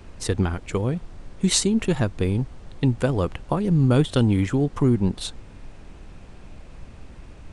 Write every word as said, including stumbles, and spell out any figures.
said Mountjoy, who seemed to have been enveloped by a most unusual prudence.